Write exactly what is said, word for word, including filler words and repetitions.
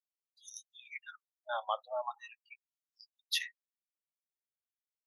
মাধ্যমে আমাদের কি হচ্ছে